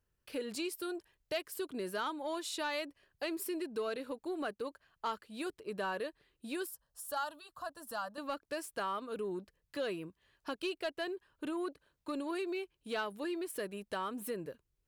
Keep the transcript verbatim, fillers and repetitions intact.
خلجی سُنٛد ٹیکسُک نظام اوس شاید أمۍ سٕنٛدِ دورِ حکوٗمتُک اکھ یُتھ اِدارٕ یُس ساروٕے کھۄتہٕ زیادٕ وقتس تام روٗد قٲیِم، حٔقیٖقتن روٗد کُنوُہمہِ یا وُہمہِ صٔدی تام زِنٛدٕ۔